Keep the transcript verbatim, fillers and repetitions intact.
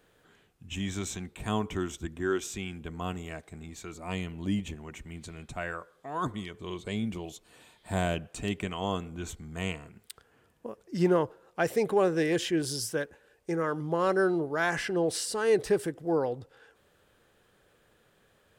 Jesus encounters the Gerasene demoniac, and he says, I am Legion, which means an entire army of those angels had taken on this man. Well, you know, I think one of the issues is that in our modern, rational, scientific world,